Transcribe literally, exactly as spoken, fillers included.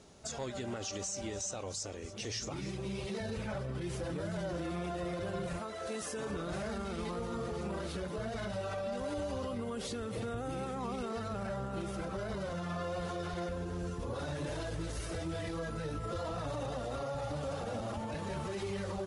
های مجلسی سراسر کشور.